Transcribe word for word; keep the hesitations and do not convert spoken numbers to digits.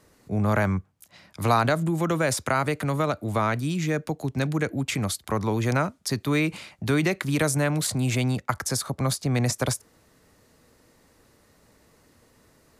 únorem. Vláda v důvodové zprávě k novele uvádí, že pokud nebude účinnost prodloužena, cituji, dojde k výraznému snížení akceschopnosti ministerstva